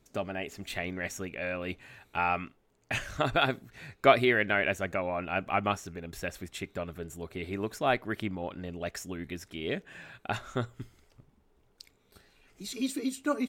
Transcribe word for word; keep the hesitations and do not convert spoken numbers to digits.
dominate some chain wrestling early. Um, I've got here a note as I go on. I, I must have been obsessed with Chick Donovan's look here. He looks like Ricky Morton in Lex Luger's gear. Um, he's, he's, he's not.